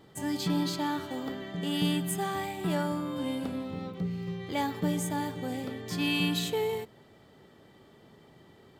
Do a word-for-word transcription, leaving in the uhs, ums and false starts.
自千夏后一再犹豫，两回三回继续。